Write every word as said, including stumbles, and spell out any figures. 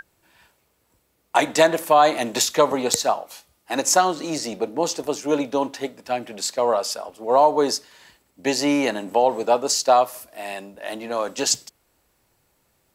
Identify and discover yourself. And it sounds easy, but most of us really don't take the time to discover ourselves. We're always busy and involved with other stuff, and, and you know, just